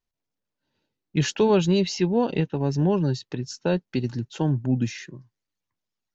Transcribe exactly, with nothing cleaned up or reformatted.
И что важнее всего, это возможность предстать перед лицом будущего.